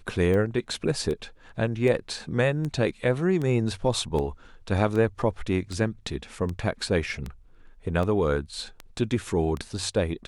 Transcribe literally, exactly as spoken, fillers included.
clear and explicit, and yet men take every means possible to have their property exempted from taxation, in other words, to defraud the state.